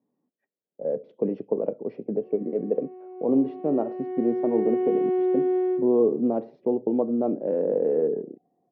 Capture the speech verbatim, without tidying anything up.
Eee, psikolojik olarak o şekilde söyleyebilirim. Onun dışında narsist bir insan olduğunu söylemiştin. Bu narsist olup olmadığından, eee